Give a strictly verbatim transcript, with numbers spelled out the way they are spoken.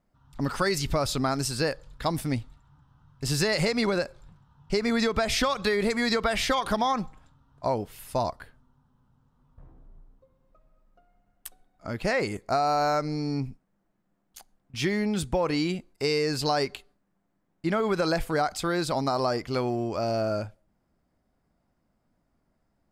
I'm a crazy person, man. This is it. Come for me. This is it. Hit me with it. Hit me with your best shot, dude. Hit me with your best shot. Come on. Oh, fuck. Okay. Um, June's body is like, you know where the left reactor is on that like little, uh,